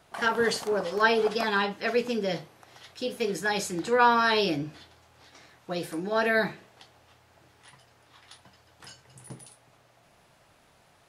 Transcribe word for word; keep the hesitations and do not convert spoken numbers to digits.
Covers for the light. Again, I've everything to keep things nice and dry and away from water.